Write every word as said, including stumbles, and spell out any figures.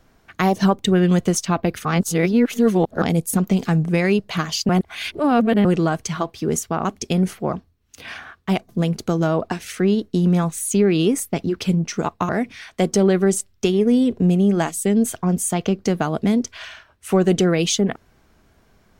I've helped women with this topic find their years and it's something I'm very passionate about, but I would love to help you as well. Opt in for. I linked below a free email series that you can draw that delivers daily mini lessons on psychic development for the duration